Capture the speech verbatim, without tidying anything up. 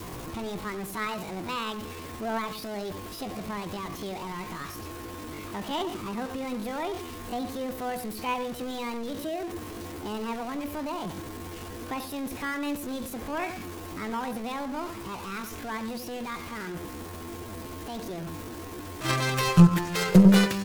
depending upon the size of the bag, we'll actually ship the product out to you at our cost. Okay, I hope you enjoyed. Thank you for subscribing to me on YouTube, and have a wonderful day. Questions, comments, need support? I'm always available at ask roger sear dot com. Thank you.